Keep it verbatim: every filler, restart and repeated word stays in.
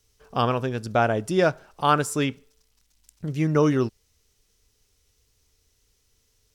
Um, I don't think that's a bad idea. Honestly, if you know you're